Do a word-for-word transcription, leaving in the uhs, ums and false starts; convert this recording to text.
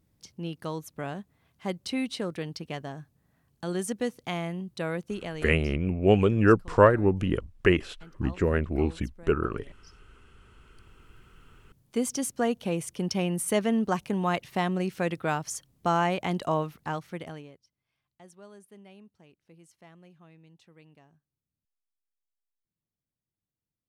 near Goldsborough, had two children together, Elizabeth Ann Dorothy Elliot. Vain woman, your pride will be abased, rejoined Wolsey bitterly. This display case contains seven black and white family photographs by and of Alfred Elliot, as well as the nameplate for his family home in Taringa.